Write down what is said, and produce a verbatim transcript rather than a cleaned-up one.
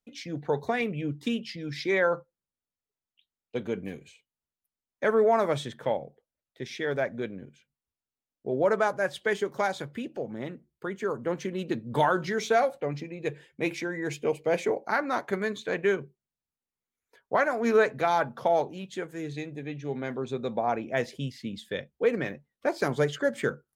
you proclaim, you teach, you share the good news. Every one of us is called to share that good news. Well, what about that special class of people, man? Preacher, don't you need to guard yourself? Don't you need to make sure you're still special? I'm not convinced I do. Why don't we let God call each of his individual members of the body as he sees fit? Wait a minute. That sounds like scripture.